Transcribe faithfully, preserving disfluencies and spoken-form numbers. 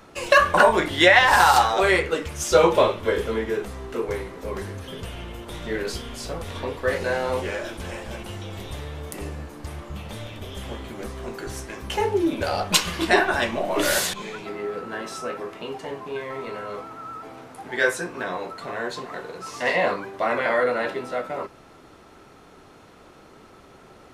Oh yeah! Wait, like so punk. Wait, let me get the wing over here too. You're just so punk right now. Yeah, man. Yeah. Working with punkers. Can you not? Can I more? I'm gonna give you a nice, like we're painting here, you know. If you guys didn't know, Connor is an artist. I am. Buy my art on iTunes dot com.